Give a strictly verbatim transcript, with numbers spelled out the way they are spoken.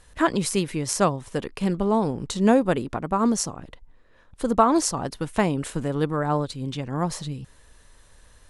Can't you see for yourself that it can belong to nobody but a Barmecide? For the Barmecides were famed for their liberality and generosity.